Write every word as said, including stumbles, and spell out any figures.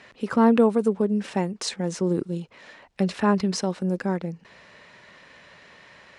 He climbed over the wooden fence resolutely and found himself in the garden.